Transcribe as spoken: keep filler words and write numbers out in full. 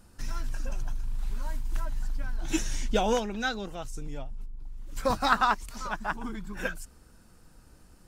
Ya oğlum ne korkaksın ya.